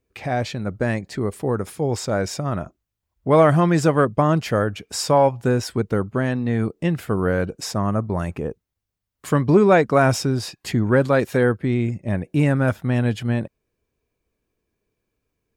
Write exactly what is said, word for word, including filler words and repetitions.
cash in the bank to afford a full-size sauna. Well, our homies over at BondCharge solved this with their brand new infrared sauna blanket. From blue light glasses to red light therapy and E M F management,